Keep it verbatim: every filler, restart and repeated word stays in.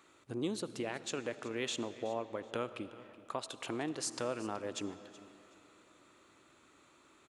The news of the actual declaration of war by Turkey caused a tremendous stir in our regiment.